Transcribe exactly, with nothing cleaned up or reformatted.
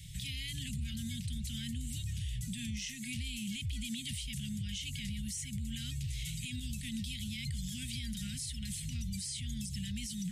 Le gouvernement tente à nouveau de juguler l'épidémie de fièvre hémorragique à virus Ebola et Morgan Guiriec reviendra sur la foire aux sciences de la Maison Blanche.